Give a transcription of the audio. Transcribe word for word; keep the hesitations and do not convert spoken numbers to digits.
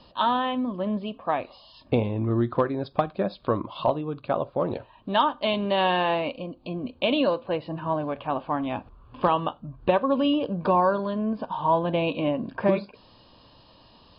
I'm Lindsay Price. And we're recording this podcast from Hollywood, California. Not in, uh, in, in any old place in Hollywood, California. From Beverly Garland's Holiday Inn. Craig... Who's...